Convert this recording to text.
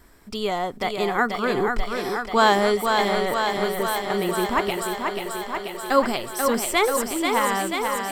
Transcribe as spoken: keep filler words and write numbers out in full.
idea that in our group, in our group was, was, was, was this amazing podcast. Okay, so since we have